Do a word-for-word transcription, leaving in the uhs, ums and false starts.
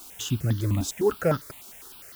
защитная гимнастерка.